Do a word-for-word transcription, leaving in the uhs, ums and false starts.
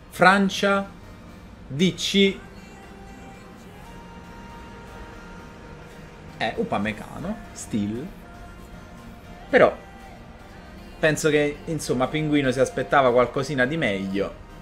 Francia, D C. Eh, Upamecano, Steel. Però penso che, insomma, Pinguino si aspettava qualcosina di meglio.